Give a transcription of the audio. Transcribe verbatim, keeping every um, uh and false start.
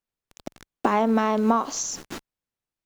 by my mouse.